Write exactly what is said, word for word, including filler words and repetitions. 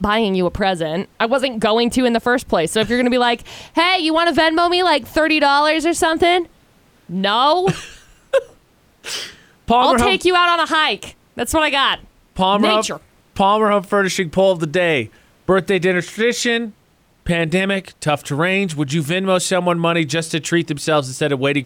buying you a present. I wasn't going to in the first place. So if you're going to be like, hey, you want to Venmo me like thirty dollars or something? No. Palmer I'll Home- take you out on a hike. That's what I got. Palmer Nature. Home, Palmer Home Furnishing poll of the day. Birthday dinner tradition. Pandemic. Tough to arrange. Would you Venmo someone money just to treat themselves instead of waiting